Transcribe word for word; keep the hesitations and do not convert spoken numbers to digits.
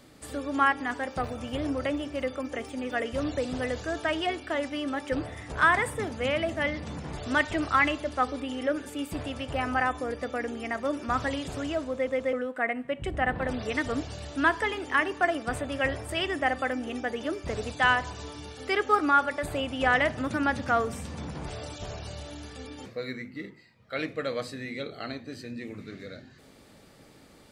சுகுமார் நகர் பகுதியில் முடங்கி கிடக்கும் பிரச்சினைகளையும் பெண்களுக்கு தையல் கல்வி மற்றும் அரசு வேலைகள் மற்றும் அனைத்து பகுதியிலும் சிசிடிவி கேமரா பொருத்தப்படும் எனவும் மகளிர் சுய உதவிக்குழு கடன் பெற்று தரப்படும் எனவும் மக்களின் அடிப்படை வசதிகள் செய்து தரப்படும் என்பதையும் தெரிவித்தார். திருப்பூர் மாவட்ட செய்தியாளர் முகமது கவுஸ். பகுதிக்கு கழிப்பிட வசதிகள் அனைத்து செஞ்சு கொடுத்திருக்கிறேன்.